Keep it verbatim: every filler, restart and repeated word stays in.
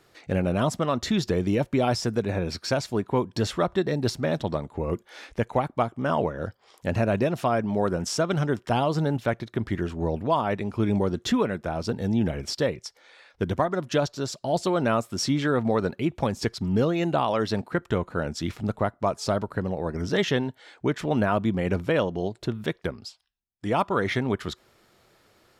In an announcement on Tuesday, the F B I said that it had successfully, quote, disrupted and dismantled, unquote, the Quackbot malware and had identified more than seven hundred thousand infected computers worldwide, including more than two hundred thousand in the United States. The Department of Justice also announced the seizure of more than eight point six million dollars in cryptocurrency from the Quackbot cybercriminal organization, which will now be made available to victims. The operation, which was